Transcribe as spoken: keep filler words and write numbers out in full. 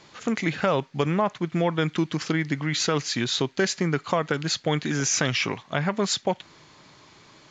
definitely help, but not with more than two to three degrees Celsius, so testing the card at this point is essential. I haven't spotted